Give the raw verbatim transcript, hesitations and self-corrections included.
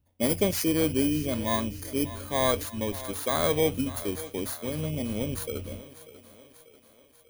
Many consider these among Cape Cod's most desirable beaches for swimming and windsurfing.